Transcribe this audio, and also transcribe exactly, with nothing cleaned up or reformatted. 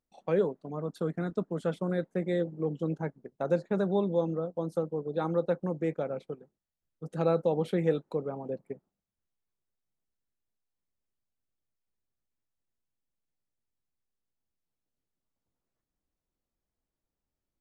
হয়ও তোমার হচ্ছে ওইখানে তো প্রশাসনের থেকে লোকজন থাকবে, তাদের সাথে বলবো, আমরা কনসাল্ট করবো যে আমরা তো এখনো বেকার আসলে, তো তারা তো অবশ্যই হেল্প করবে আমাদেরকে।